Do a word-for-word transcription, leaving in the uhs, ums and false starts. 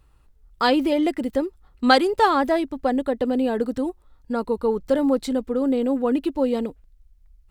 ఐదేళ్ల క్రితం మరింత ఆదాయపు పన్ను కట్టమని అడుగుతూ నాకొక ఉత్తరం వచ్చినప్పుడు నేను వణికిపోయాను.